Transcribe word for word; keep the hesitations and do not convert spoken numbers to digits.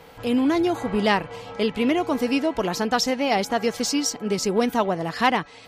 En un año jubilar, el primero concedido por la Santa Sede a esta diócesis de Sigüenza-Guadalajara,